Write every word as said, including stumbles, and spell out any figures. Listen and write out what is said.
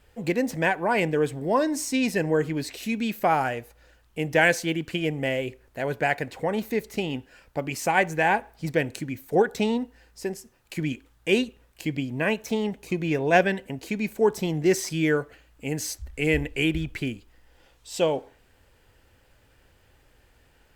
Get into Matt Ryan. There was one season where he was Q B five in Dynasty A D P in May. That was back in twenty fifteen. But besides that, he's been Q B fourteen since Q B eight, Q B nineteen, Q B eleven, and Q B fourteen this year in, in A D P. So